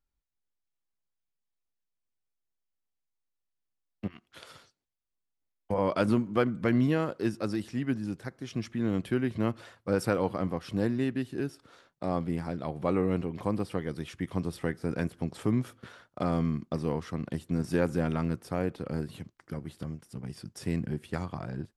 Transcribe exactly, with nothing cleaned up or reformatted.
Boah, also bei, bei mir ist, also ich liebe diese taktischen Spiele natürlich, ne, weil es halt auch einfach schnelllebig ist, äh, wie halt auch Valorant und Counter-Strike. Also ich spiele Counter-Strike seit eins Punkt fünf, ähm, also auch schon echt eine sehr, sehr lange Zeit. Also ich habe, glaube ich, damit, da war ich so zehn elf Jahre alt.